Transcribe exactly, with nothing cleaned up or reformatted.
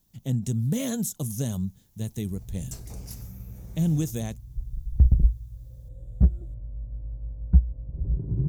and demands of them that they repent. And with that,